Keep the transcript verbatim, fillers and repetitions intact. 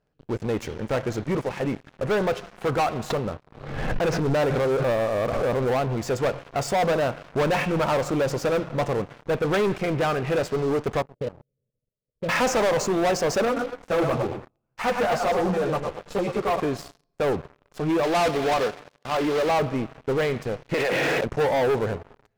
with nature. In fact, there's a beautiful hadith, a very much forgotten sunnah. Anas ibn Malik radiallahu anhu, he says what? أَصَابَنَا وَنَحْنُ مَعَ رَسُولِ اللَّهِ صَلَّى اللَّهُ عَلَيْهِ وَسَلَّمَ مَطَرٌ. That the rain came down and hit us when we were with the Prophet. فَحَسَرَ رَسُولُ اللَّهِ صَلَّى اللَّهُ عَلَيْهِ وَسَلَّمَ ثَوْبَهُ حَتَّى أَصَابَهُ مِنَ الْمَطَرِ. So he took off his thobe. So he allowed the water, uh, he allowed the, the rain to hit him and pour all over him.